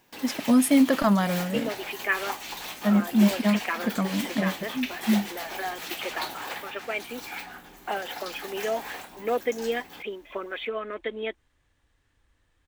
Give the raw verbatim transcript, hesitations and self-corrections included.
確か温泉とかもあるので、あれ、ね、とかもある。El consumidor no tenía información, no tenía